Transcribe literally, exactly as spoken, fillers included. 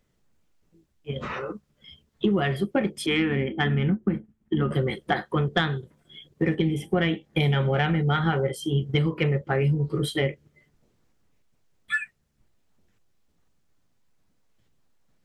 Entiendo. Igual súper chévere, al menos pues lo que me estás contando. Pero quien dice por ahí, enamórame más a ver si dejo que me pagues un crucero.